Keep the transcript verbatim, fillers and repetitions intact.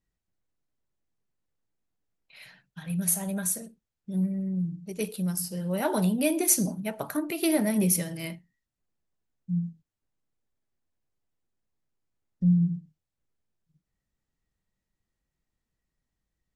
あります、あります。うん、出てきます。親も人間ですもん。やっぱ完璧じゃないんですよね。うん、うん、